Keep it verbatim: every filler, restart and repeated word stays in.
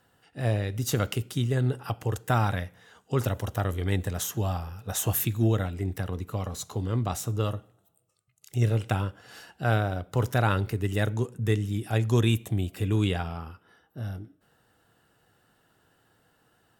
eh, diceva che Killian a portare, oltre a portare ovviamente la sua, la sua figura all'interno di Koros come ambassador, in realtà eh, porterà anche degli, argo- degli algoritmi che lui ha, eh,